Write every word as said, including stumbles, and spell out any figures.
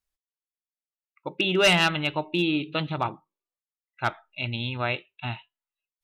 copy ด้วยฮะมันจะ copy ต้นฉบับครับอันนี้ไว้อ่ะ